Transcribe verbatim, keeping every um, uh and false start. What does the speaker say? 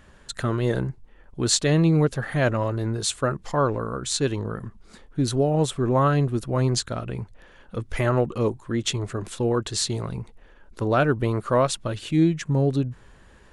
come in, was standing with her hat on in this front parlor or sitting room, whose walls were lined with wainscoting of paneled oak reaching from floor to ceiling, the latter being crossed by huge molded